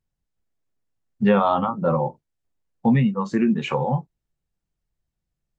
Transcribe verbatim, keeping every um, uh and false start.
じゃあ、なんだろう。米に乗せるんでしょ？